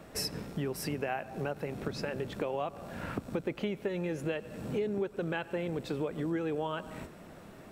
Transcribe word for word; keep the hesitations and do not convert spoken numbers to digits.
you'll see that methane percentage go up. But the key thing is that in with the methane, which is what you really want,